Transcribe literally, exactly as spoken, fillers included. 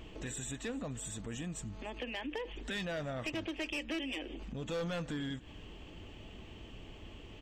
Tai susitinkam, susipažinsim. Nu, tu mentas? Tai ne, ne. Tai, kad tu sakei durnius. Nu, tai mentai...